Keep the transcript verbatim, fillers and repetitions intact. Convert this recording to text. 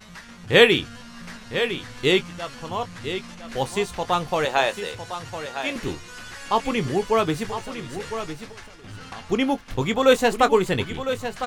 হেৰি হেৰি এই কিতাপখনত এই পঁচিছ শতাংশ ৰেহাই আছে শতাংশ ৰেহাই কিন্তু আপুনি মোৰ পৰা বেছি আপুনি মোৰ পৰা বেছি পইচা লৈছে আপুনি মোক ঠগিবলৈ চেষ্টা কৰিছে নেকি চেষ্টা